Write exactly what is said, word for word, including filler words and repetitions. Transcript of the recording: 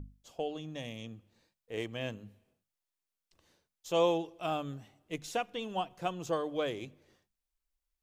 holy name, amen. So, um, accepting what comes our way